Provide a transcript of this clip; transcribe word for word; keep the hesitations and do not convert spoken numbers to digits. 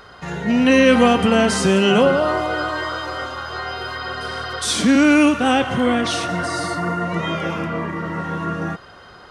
Near a blessed Lord, to thy precious